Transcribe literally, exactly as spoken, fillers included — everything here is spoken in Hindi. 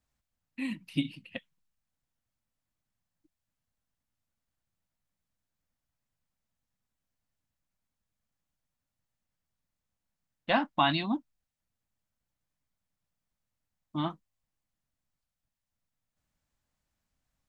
ठीक है। क्या पानी में? हाँ।